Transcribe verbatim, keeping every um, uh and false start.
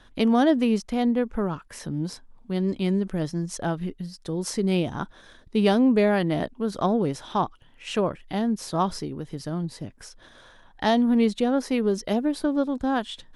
In one of these tender paroxysms, when in the presence of his Dulcinea, the young baronet was always hot, short, and saucy with his own sex, and when his jealousy was ever so little touched,